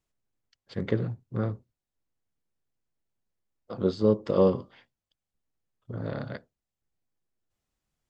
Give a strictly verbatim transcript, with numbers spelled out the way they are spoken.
عشان كده اه. بالظبط اه.